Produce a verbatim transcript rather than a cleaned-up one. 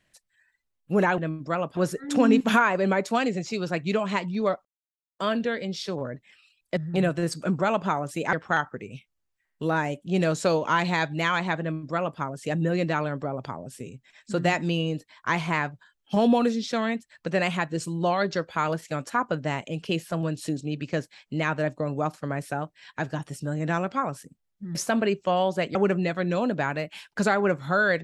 when I was an umbrella was twenty-five in my twenties. And she was like, you don't have, you are underinsured. Mm-hmm. You know, this umbrella policy, your property. Like, you know, so I have, now I have an umbrella policy, a million dollar umbrella policy. So mm-hmm. that means I have homeowners insurance, but then I have this larger policy on top of that in case someone sues me, because now that I've grown wealth for myself, I've got this million dollar policy. Mm-hmm. If somebody falls at, I would have never known about it because I would have heard